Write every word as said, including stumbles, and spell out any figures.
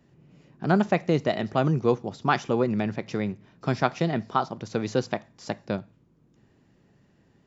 Another factor is that employment growth was much slower in manufacturing, construction and parts of the services sector.